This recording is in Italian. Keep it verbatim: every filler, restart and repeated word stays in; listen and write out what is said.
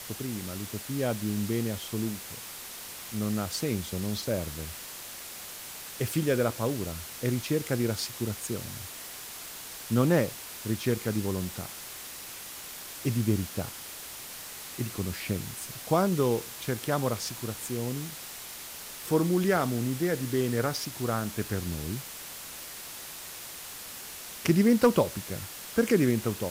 Prima, l'utopia di un bene assoluto non ha senso, non serve. È figlia della paura, è ricerca di rassicurazione. Non è ricerca di volontà e di verità e di conoscenza. Quando cerchiamo rassicurazioni, formuliamo un'idea di bene rassicurante per noi che diventa utopica. Perché diventa utopica?